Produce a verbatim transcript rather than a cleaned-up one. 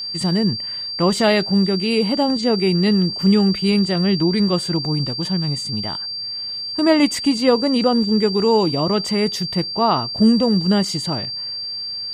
지사는 러시아의 공격이 해당 지역에 있는 군용 비행장을 노린 것으로 보인다고 설명했습니다. 흐멜리츠키 지역은 이번 공격으로 여러 채의 주택과 공동문화시설,